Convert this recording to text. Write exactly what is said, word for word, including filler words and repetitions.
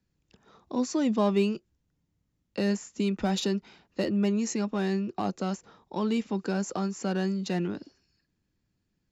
also evolving is the impression that many Singaporean authors only focus on certain genres